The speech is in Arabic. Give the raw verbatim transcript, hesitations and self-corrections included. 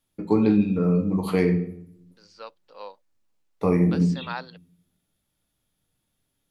كل الملوخية. بالظبط اه. طيب بس ماشي. معلم.